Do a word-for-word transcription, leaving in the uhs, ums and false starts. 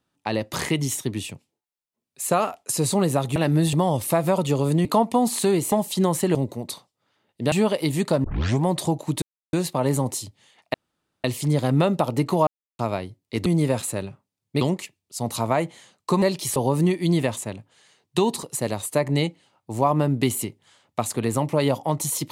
à la prédistribution. Ça, ce sont les arguments, la mesure en faveur du revenu. Qu'en pensent ceux et sans financer leur rencontre? Eh bien, la mesure est vue comme largement trop coûteuse par les Antilles. Elle finirait même par décourager le travail et universel. Mais donc, sans travail, comme celles qui sont revenus universels. D'autres s'avèrent stagner, voire même baisser, parce que les employeurs anticipent